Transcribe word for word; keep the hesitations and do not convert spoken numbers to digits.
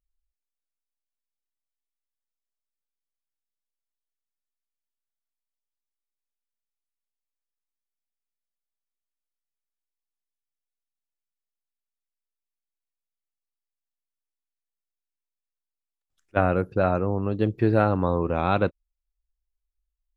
Claro, claro, uno ya empieza a madurar, a